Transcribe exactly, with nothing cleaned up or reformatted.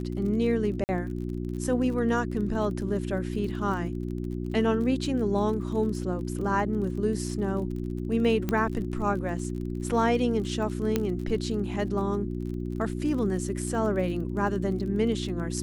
and nearly bare, so we were not compelled to lift our feet high, and on reaching the long home slopes laden with loose snow, we made rapid progress, sliding and shuffling and pitching headlong, our feebleness accelerating rather than diminishing our